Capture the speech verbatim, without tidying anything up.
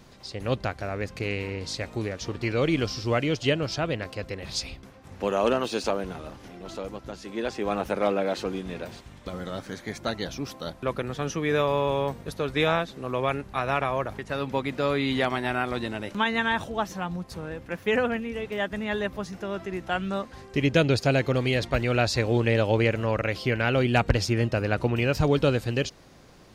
Se nota cada vez que se acude al surtidor y los usuarios ya no saben a qué atenerse. Por ahora no se sabe nada. No sabemos tan siquiera si van a cerrar las gasolineras. La verdad es que está que asusta. Lo que nos han subido estos días nos lo van a dar ahora. He echado un poquito y ya mañana lo llenaré. Mañana es jugársela mucho, ¿eh? Prefiero venir hoy que ya tenía el depósito tiritando. Tiritando está la economía española según el gobierno regional. Hoy la presidenta de la comunidad ha vuelto a defender